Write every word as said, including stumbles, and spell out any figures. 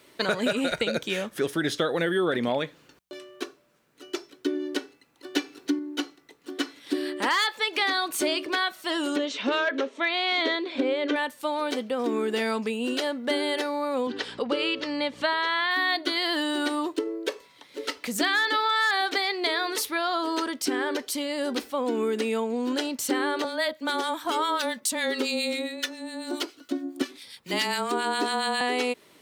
Definitely. Thank you. Feel free to start whenever you're ready, Molly. I think I'll take my foolish heart, my friend, head right for the door. There'll be a better world waiting if I do. 'Cause I know I've been down this road a time or two before. The only time I let my heart turn to you. Now I